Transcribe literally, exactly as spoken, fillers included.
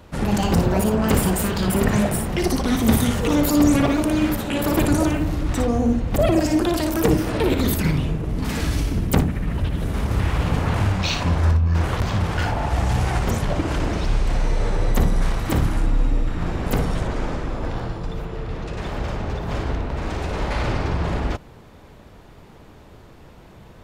The devil was in one said sarcasm quotes. I could take a bath in myself, but I'm feeling rather right now. I think my potato to me. I'm not trying to find something. I'm not pissed on it.